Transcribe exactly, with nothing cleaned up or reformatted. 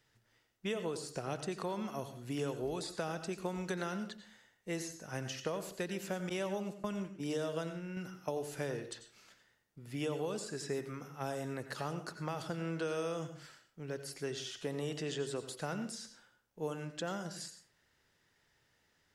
Virostaticum, auch Virostaticum genannt, ist ein Stoff, der die Vermehrung von Viren aufhält. Virus ist eben eine krankmachende, letztlich genetische Substanz und das